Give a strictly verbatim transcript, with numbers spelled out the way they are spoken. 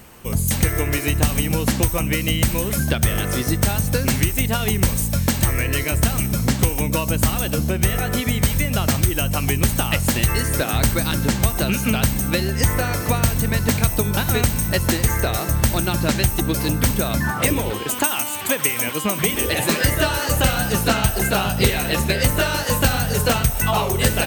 Visitarimus, Kokon venimus. Taperas visitastes? Visitarimus. Tamen legastam. Kovon gorbes havet und bevera tibi vivenda tam ilatam venusta. Este ista que ante potastat. Vel ista qua temente captum fit. Este ista on nata vestibus induta. Emo istas, tve veneris non vedet. Este ista, ista, ista, ista, er. Este ista, ista, ista, au, ista.